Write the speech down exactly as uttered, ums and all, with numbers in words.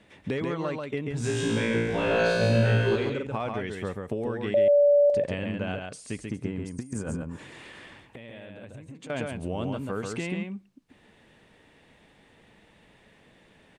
They, they were, were like in position to make the playoffs, and they played the Padres for a four-game to end that sixty-game season. And I think the Giants won the first game.